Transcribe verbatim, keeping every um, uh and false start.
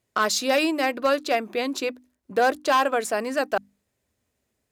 आशियाई netball championship दर चार वर्सांनी जाता.